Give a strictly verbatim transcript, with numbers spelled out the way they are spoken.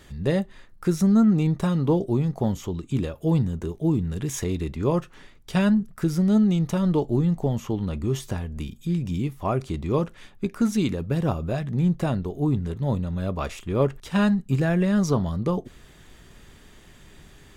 de kızının Nintendo oyun konsolu ile oynadığı oyunları seyrediyor. Ken, kızının Nintendo oyun konsoluna gösterdiği ilgiyi fark ediyor ve kızıyla beraber Nintendo oyunlarını oynamaya başlıyor. Ken, ilerleyen zamanda